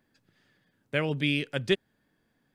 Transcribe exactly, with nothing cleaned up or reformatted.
There will be additional